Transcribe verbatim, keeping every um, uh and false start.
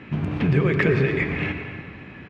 Do it because it